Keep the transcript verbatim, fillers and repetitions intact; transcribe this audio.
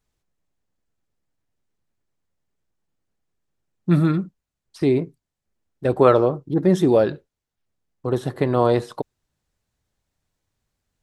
Ujú, sí, de acuerdo. Yo pienso igual. Por eso es que no es